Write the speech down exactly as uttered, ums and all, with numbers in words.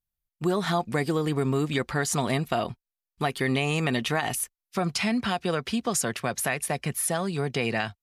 We'll help regularly remove your personal info, like your name and address, from ten popular people search websites that could sell your data.